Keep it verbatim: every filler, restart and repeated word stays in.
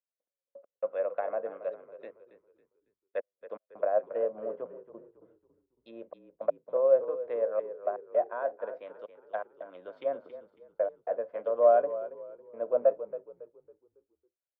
Pero cálmate, mientras tú compraste mucho y todo eso te bajaría a trescientos, a mil doscientos, pero a trescientos dólares, teniendo en cuenta